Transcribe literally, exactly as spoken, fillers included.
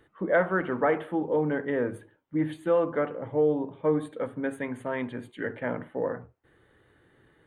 whoever the rightful owner is, we've still got a whole host of missing scientists to account for.